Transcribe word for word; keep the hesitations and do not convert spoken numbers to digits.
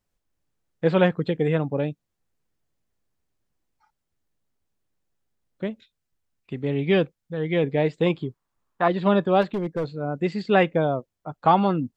Eso les escuché que dijeron por ahí. Okay. Okay, very good. Very good, guys. Thank you. I just wanted to ask you because uh, this is like a, a common